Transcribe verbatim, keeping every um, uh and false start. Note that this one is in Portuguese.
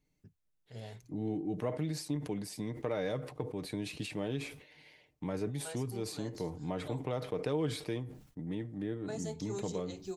É, O, o próprio Lee Sin, pô, o Lee Sin pra época, pô, tinha um dos kits mais, mais mais absurdos, assim, pô, completos. mais Não, completos, pô. Até hoje tem, meio, meio, mas é que bem hoje, é roubado. que